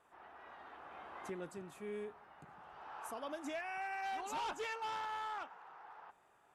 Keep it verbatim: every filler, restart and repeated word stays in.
进了禁区，扫到门前，球进了。